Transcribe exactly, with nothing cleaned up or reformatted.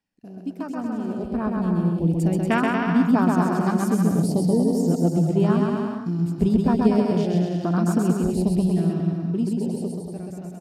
Vykázanie oprávnenia policajta vykázať násilnú osobu z obydlia v prípade, že to násilie pôsobí na blízku osobu, ktorá sa